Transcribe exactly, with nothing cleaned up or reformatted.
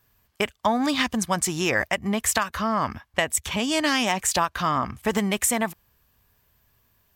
It only happens once a year at Knix dot com. That's K N I X dot com for the Knix anniversary.